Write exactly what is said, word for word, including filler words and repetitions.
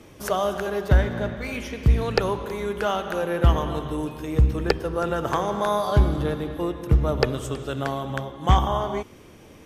सागर जय कपीश थियो लोक उजागर रामदूत यथुलित बल धामा अंजनी पुत्र पवन सुत नामा महावीर।